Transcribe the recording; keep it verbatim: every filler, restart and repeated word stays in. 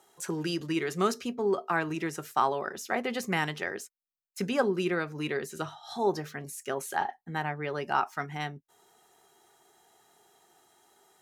to lead leaders. Most people are leaders of followers, right? They're just managers. To be a leader of leaders is a whole different skill set, and that I really got from him.